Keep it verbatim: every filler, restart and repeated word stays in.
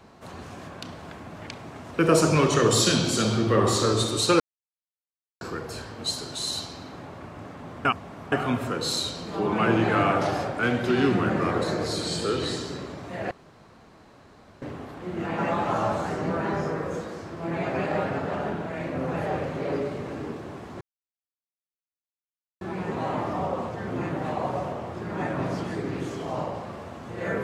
Let us acknowledge our sins and prepare ourselves to celebrate sacred mysteries. Now, I confess to Almighty God and to you, my brothers and sisters,